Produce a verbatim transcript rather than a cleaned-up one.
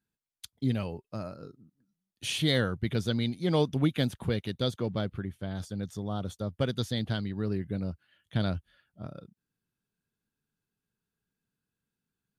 you know, uh, share, because I mean, you know, the weekend's quick. It does go by pretty fast and it's a lot of stuff, but at the same time, you really are going to kind of, uh,